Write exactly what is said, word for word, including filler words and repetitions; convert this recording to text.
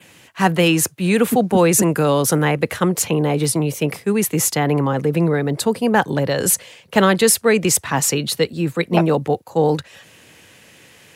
have these beautiful boys and girls and they become teenagers and you think, who is this standing in my living room? And talking about letters, can I just read this passage that you've written yep. in your book called